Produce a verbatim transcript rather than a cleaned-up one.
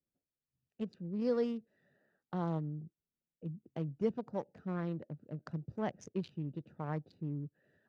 It's really um, a, a difficult kind of, of complex issue to try to